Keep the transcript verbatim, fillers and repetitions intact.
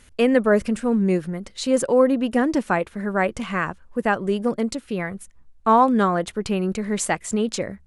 In the birth control movement, she has already begun to fight for her right to have, without legal interference, all knowledge pertaining to her sex nature.